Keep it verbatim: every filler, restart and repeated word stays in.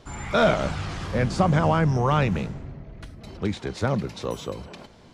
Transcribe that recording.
Uh, and somehow I'm rhyming. At least it sounded so-so.